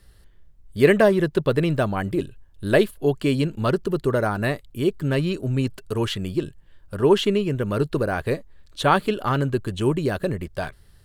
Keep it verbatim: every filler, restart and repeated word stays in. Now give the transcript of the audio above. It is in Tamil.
இரண்டாயிரத்து பதினைந்தாம் ஆண்டில், லைஃப் ஓகேயின் மருத்துவத் தொடரான ஏக் நயி உம்மீட் ரோஷினியில் ரோஷினி என்ற மருத்துவராக சாஹில் ஆனந்துக்கு ஜோடியாக நடித்தார்.